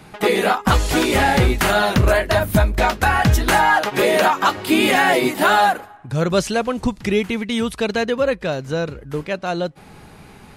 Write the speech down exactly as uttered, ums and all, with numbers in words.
तेरा अक्की है इधर रेड एफएम का बॅचलर, तेरा अक्की है इधर. घर बसल्या पण खूप क्रिएटिव्हिटी यूज करता येते बरं का, जर डोक्यात आलं